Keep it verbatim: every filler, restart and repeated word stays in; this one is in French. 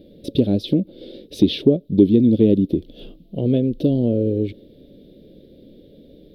inspiration, ces choix deviennent une réalité. En même temps, euh, je...